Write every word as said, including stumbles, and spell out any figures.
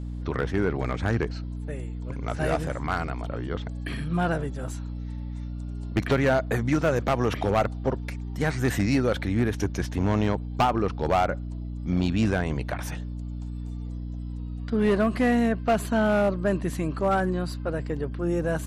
Tú resides en Buenos Aires. Sí, Buenos Una ciudad Aires. hermana, maravillosa. Maravillosa. Victoria, viuda de Pablo Escobar, ¿por qué te has decidido a escribir este testimonio, Pablo Escobar, mi vida y mi cárcel? Tuvieron que pasar veinticinco años para que yo pudiera